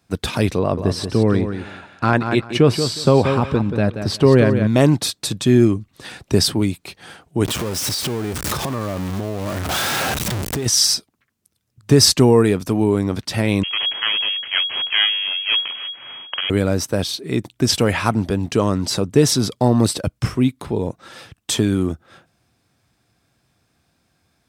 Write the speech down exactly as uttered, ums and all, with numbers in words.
the title of this story. And it just so happened that the story I meant to do this week, which was the story of Conor Moore, this this story of the wooing of Etain, I realised that it, this story hadn't been done. So this is almost a prequel to